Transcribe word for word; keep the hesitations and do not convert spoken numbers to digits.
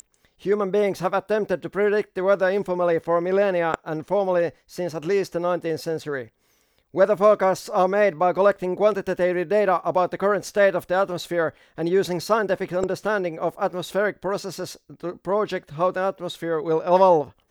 Human beings have attempted to predict the weather informally for millennia and formally since at least the nineteenth century. Weather forecasts are made by collecting quantitative data about the current state of the atmosphere and using scientific understanding of atmospheric processes to project how the atmosphere will evolve.